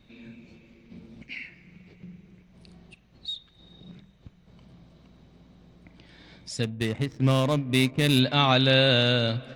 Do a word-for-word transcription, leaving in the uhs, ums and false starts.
سبح اسم ربك الأعلى